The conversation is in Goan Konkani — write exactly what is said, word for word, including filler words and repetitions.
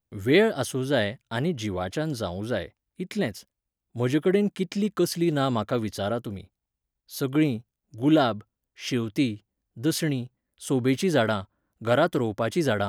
वेळ आसूं जाय आनी जिवाच्यान जावूं जाय, इतलेंच. म्हजेकडेन कितलीं कसलीं नांव म्हाका विचारा तुमी. सगळीं, गुलाब, शेंवतीं, दसणीं, सोबेचीं झाडां, घरांत रोवपाचीं झाडां